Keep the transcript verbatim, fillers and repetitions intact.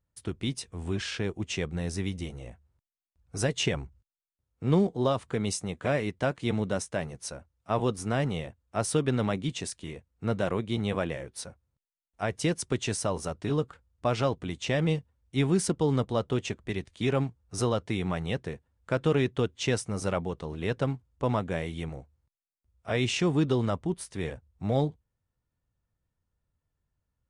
вступить в высшее учебное заведение. Зачем? Ну, лавка мясника и так ему достанется, а вот знания, особенно магические, на дороге не валяются. Отец почесал затылок, пожал плечами и высыпал на платочек перед Киром золотые монеты, которые тот честно заработал летом, помогая ему. А еще выдал напутствие, мол,